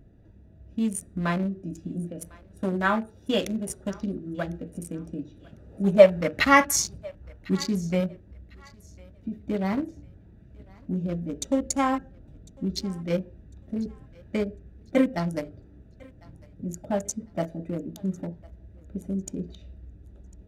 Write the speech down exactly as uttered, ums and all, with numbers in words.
His money did he invest? So now here in this question, we want the percentage. We have the part, which is the fifty rand. We have the total, which is the three thousand. Is quite, that's what we are looking for, percentage.